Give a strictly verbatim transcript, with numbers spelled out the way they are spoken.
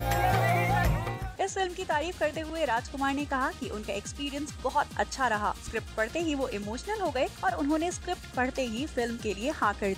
इस फिल्म की तारीफ करते हुए राजकुमार ने कहा कि उनका एक्सपीरियंस बहुत अच्छा रहा। स्क्रिप्ट पढ़ते ही वो इमोशनल हो गए और उन्होंने स्क्रिप्ट पढ़ते ही फिल्म के लिए हाँ कर